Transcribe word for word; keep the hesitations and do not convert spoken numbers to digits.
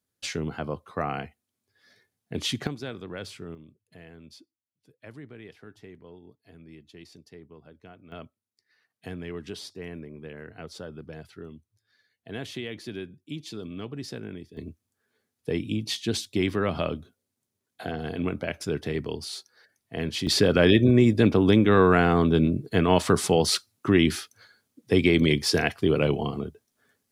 restroom, have a cry. And she comes out of the restroom, and everybody at her table and the adjacent table had gotten up, and they were just standing there outside the bathroom. And as she exited, each of them, nobody said anything. They each just gave her a hug uh, and went back to their tables. And she said, I didn't need them to linger around and, and offer false grief. They gave me exactly what I wanted.